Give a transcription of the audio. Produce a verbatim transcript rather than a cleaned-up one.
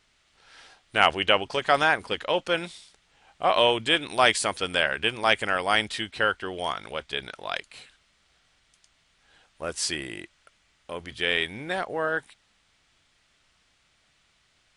Now if we double click on that and click open, uh-oh, didn't like something there. Didn't like in our line two character one. What didn't it like? Let's see. O B J network.